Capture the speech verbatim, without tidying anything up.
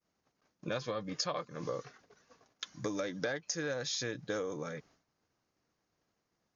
And that's what I be talking about. But like back to that shit though, like